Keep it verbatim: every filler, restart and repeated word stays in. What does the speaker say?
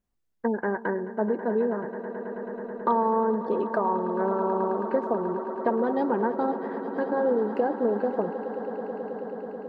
À, à, à, tao biết, tao biết rồi. Ờ, chị còn, ờ, cái phần trong đó nếu mà nó có nó có liên kết luôn cái phần